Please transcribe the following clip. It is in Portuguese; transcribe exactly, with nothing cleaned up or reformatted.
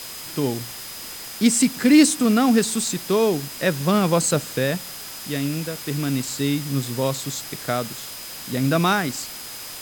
E se Cristo não ressuscitou, é vã a vossa fé, e ainda permaneceis nos vossos pecados. E ainda mais,